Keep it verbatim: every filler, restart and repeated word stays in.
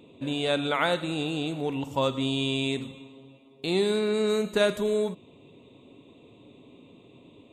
العليم الخبير. إن تتوب